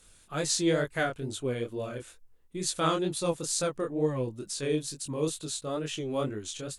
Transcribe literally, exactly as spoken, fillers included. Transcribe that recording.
I see our captain's way of life. He's found himself a separate world that saves its most astonishing wonders just